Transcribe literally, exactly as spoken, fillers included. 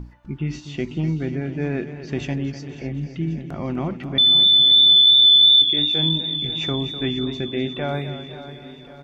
It is checking whether the session is empty or not. When it shows the user data.